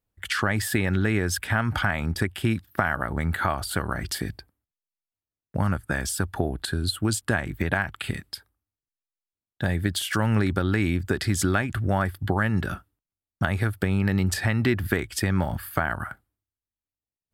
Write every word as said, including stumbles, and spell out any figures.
Tracy and Leah's campaign to keep Farrow incarcerated. One of their supporters was David Atkitt. David strongly believed that his late wife Brenda may have been an intended victim of Farrow.